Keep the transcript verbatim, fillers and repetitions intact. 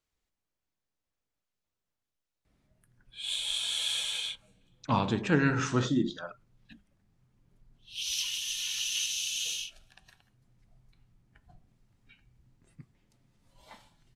啊，对，确实是熟悉一些了。